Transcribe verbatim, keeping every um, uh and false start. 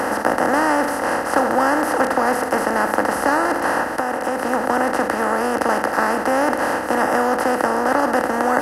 but nice. So once or twice is enough for the salad, but if you wanted to puree it like I did, you know, it will take a little bit more